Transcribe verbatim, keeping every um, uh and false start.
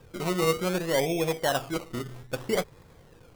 المهم هو كان الرعاية هيك تعرف يحكي بس في